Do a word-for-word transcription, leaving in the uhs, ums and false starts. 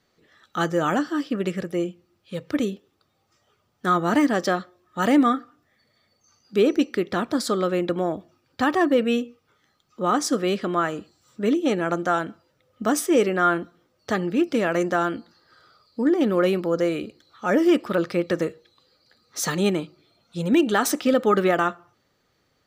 அது அழகாகி விடுகிறதே. எப்படி? நான் வரேன் ராஜா, வரேம்மா. பேபிக்கு டாட்டா சொல்ல வேண்டுமோ? Tata baby. வாசு வேகமாய் வெளியே நடந்தான். பஸ் ஏறினான். தன் வீட்டை அடைந்தான். உள்ளே நுழையும் போதே அழுகை குரல் கேட்டது. சனியனே, இனிமே கிளாஸை கீழே போடுவியாடா?